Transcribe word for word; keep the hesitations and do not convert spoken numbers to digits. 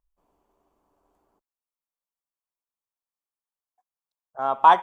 part